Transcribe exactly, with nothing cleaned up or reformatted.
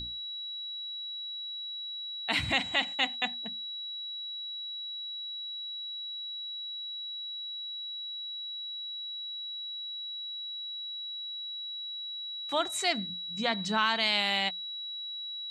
Forse viaggiare